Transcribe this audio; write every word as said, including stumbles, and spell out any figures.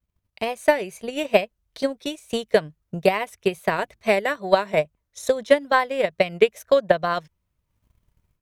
ऐसा इसलिए है क्योंकि सीकम गैस के साथ फैला हुआ है, सूजन वाले अपेंडिक्स को दबाव